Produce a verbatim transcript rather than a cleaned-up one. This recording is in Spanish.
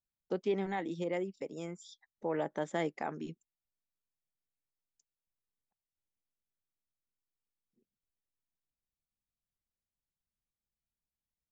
Esto tiene una ligera diferencia por la tasa de cambio.